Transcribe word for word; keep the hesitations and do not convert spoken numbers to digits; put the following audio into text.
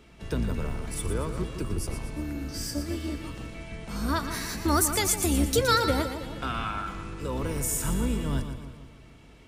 ったんだから、それは降ってくるさ。そういえば。あ、もしかして雪もある？ああ、俺寒いのは